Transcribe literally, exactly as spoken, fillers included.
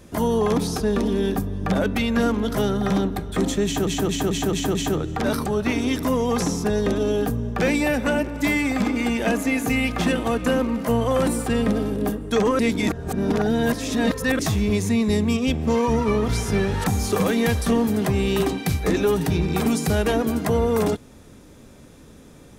قرصه نبینم غم تو چشم شد نخوری قصه به یه حدی عزیزی که آدم باسه دورگی شکر چیزی نمیپرسه سایت عمری الهی رو سرم باشه